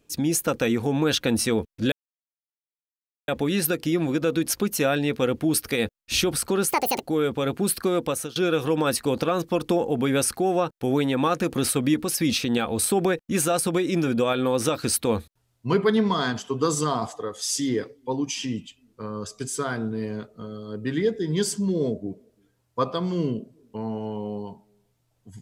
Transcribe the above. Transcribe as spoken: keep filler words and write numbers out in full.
міста та його мешканців. Для поїздок їм видадуть спеціальні перепустки. Щоб скористатися такою перепусткою, пасажири громадського транспорту обов'язково повинні мати при собі посвідчення особи і засоби індивідуального захисту. Ми розуміємо, що до завтра всі отримати спеціальні білети не зможуть, тому